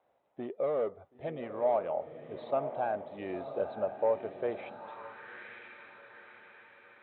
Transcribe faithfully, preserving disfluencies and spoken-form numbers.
The herb pennyroyal is sometimes used as an abortifacient.